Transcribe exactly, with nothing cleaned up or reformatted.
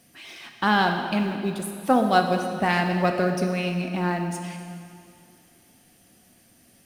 Um, and we just fell in love with them and what they're doing. And